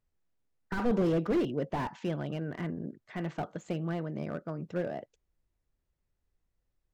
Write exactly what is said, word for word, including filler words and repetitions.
probably agree with that feeling and, and kind of felt the same way when they were going through it.